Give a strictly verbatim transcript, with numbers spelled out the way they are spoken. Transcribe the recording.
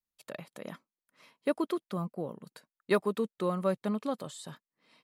vaihtoehtoja. Joku tuttu on kuollut. Joku tuttu on voittanut lotossa.